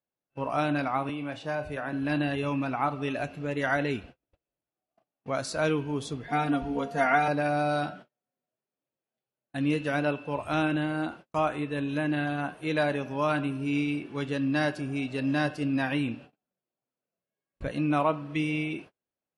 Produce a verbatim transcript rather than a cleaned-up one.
القرآن العظيم شافعا لنا يوم العرض الأكبر عليه، وأسأله سبحانه وتعالى أن يجعل القرآن قائدا لنا إلى رضوانه وجناته جنات النعيم، فإن ربي